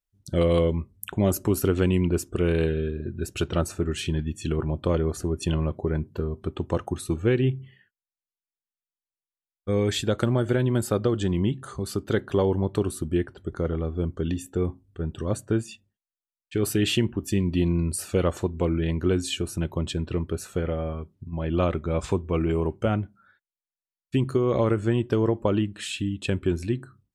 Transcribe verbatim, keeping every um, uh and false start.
Cum am spus, revenim despre, despre transferuri și în edițiile următoare. O să vă ținem la curent pe tot parcursul verii. Și dacă nu mai vrea nimeni să adauge nimic, o să trec la următorul subiect pe care îl avem pe listă pentru astăzi. Și o să ieșim puțin din sfera fotbalului englez și o să ne concentrăm pe sfera mai largă a fotbalului european, fiindcă au revenit Europa League și Champions League